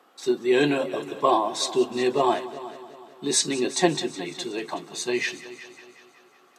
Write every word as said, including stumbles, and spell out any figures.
that the owner of the bar stood nearby, listening attentively to their conversation.